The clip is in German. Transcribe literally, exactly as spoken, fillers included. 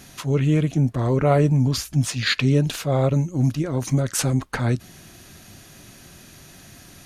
vorherigen Baureihen mussten sie stehend fahren, um die Aufmerksamkeit